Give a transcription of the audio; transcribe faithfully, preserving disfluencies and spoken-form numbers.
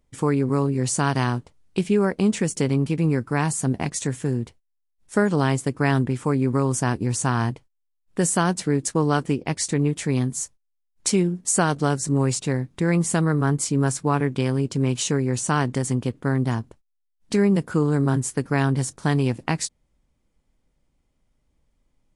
before you roll your sod out, if you are interested in giving your grass some extra food. Fertilize the ground before you rolls out your sod. The sod's roots will love the extra nutrients. two. Sod loves moisture. During summer months you must water daily to make sure your sod doesn't get burned up. During the cooler months the ground has plenty of extra